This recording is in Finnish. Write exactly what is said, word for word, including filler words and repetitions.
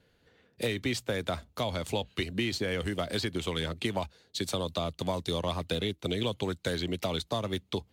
Ei pisteitä, kauhean floppi, biisi ei ole hyvä, esitys oli ihan kiva. Sitten sanotaan, että valtion rahat ei riittänyt ilotulitteisiin, mitä olisi tarvittu.